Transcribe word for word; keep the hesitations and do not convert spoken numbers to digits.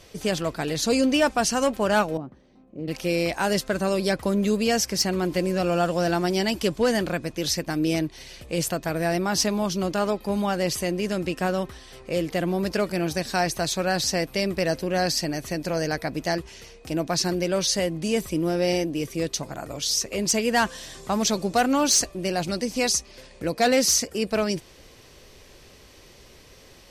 Noticias locales. Hoy un día pasado por agua, el que ha despertado ya con lluvias que se han mantenido a lo largo de la mañana y que pueden repetirse también esta tarde. Además, hemos notado cómo ha descendido en picado el termómetro, que nos deja a estas horas eh, temperaturas en el centro de la capital que no pasan de los eh, diecinueve, dieciocho grados. Enseguida vamos a ocuparnos de las noticias locales y provinciales.